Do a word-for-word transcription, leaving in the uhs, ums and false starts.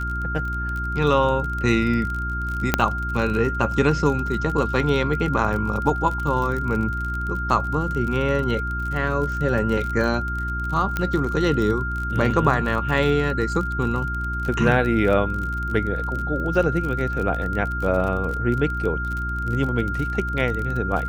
Hello, thì đi tập mà để tập cho nó sung thì chắc là phải nghe mấy cái bài mà bốc bốc thôi. Mình lúc tập á thì nghe nhạc house hay là nhạc, ờ, pop, nói chung là có giai điệu. Bạn có bài Ừm. nào hay, a, đề xuất cho mình hông? Thực ra thì, ờm, mình lại cũng cũng rất là thích mấy cái thể loại, à, nhạc, ờ, remix, kiểu nhưng mà mình thích thích nghe những cái thể loại